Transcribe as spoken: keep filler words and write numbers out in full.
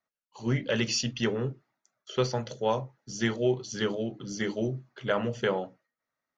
Rue Alexis Piron, soixante-trois, zéro zéro zéro Clermont-Ferrand